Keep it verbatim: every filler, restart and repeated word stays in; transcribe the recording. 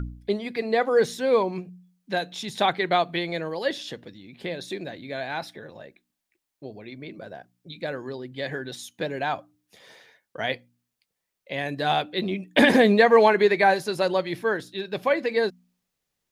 And you can never assume that she's talking about being in a relationship with you. You can't assume that. You got to ask her, like, well, what do you mean by that? You got to really get her to spit it out, right? And uh, and you never want to be the guy that says, I love you first. The funny thing is,